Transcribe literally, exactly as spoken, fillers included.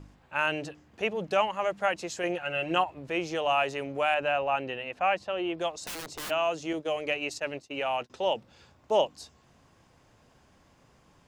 And people don't have a practice swing and are not visualising where they're landing it. If I tell you you've got seventy yards, you go and get your seventy yard club. But